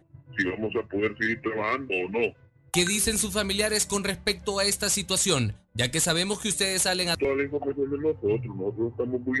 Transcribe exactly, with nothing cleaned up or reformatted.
si vamos a poder seguir trabajando o no. ¿Qué dicen sus familiares con respecto a esta situación? Ya que sabemos que ustedes salen a... Toda la información de nosotros, nosotros estamos muy